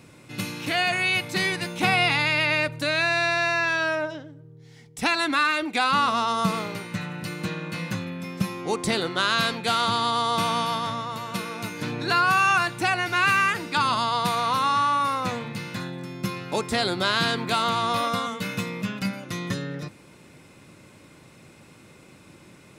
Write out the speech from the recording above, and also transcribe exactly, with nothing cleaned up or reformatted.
Carry it to the captain. Tell him I'm gone. Oh, tell him I'm gone. Lord, tell him I'm gone. Oh, tell him I'm gone.